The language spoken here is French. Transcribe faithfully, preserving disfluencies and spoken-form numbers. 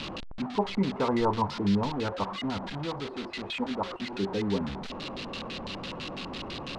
Il poursuit une carrière d'enseignant et appartient à plusieurs associations d'artistes taïwanais.